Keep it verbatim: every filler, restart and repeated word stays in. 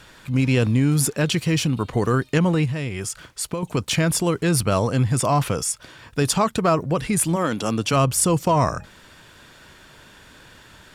Media news education reporter Emily Hayes spoke with Chancellor Isbell in his office. They talked about what he's learned on the job so far.